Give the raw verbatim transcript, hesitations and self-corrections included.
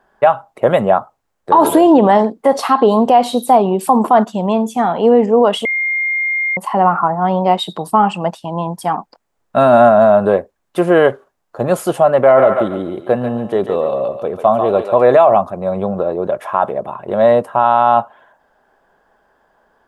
酱，甜面酱。对哦，对对，所以你们的差别应该是在于放不放甜面酱，因为如果是菜的话，好像应该是不放什么甜面酱的。嗯嗯嗯，对，就是肯定四川那边儿的比跟这个北方这个调味料上肯定用的有点差别吧，因为它